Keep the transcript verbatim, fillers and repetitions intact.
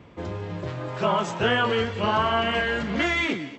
'Cause they'll be flying me